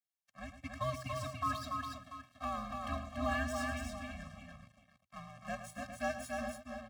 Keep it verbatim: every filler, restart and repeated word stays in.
right? Because he's a person. Uh, don't blaspheme. Uh, that's, that's, that's, that's,